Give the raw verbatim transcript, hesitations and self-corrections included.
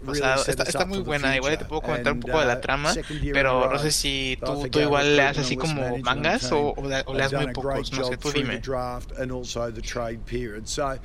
O sea, está, está muy buena. Igual te puedo comentar un poco de la trama, pero no sé si tú, tú igual le haces así como mangas o, o, o le das muy pocos. No sé, tú dime.